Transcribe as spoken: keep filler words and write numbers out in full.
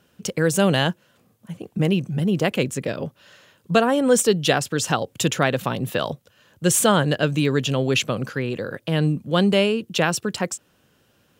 to Arizona, I think many, many decades ago. But I enlisted Jasper's help to try to find Phil, the son of the original Wishbone creator. And one day, Jasper texted,